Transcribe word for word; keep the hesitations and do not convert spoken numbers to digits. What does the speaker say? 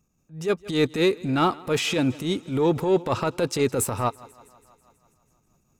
ಅದ್ಯಪ್ಯೇತೆ ನ ಪಶ್ಯಂತಿ ಲೋಭೋಪಹತಚೇತಸಃ